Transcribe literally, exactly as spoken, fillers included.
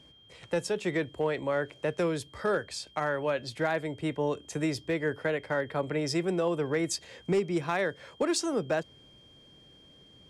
That's such a good point, Mark, that those perks are what's driving people to these bigger credit card companies, even though the rates may be higher. What are some of the best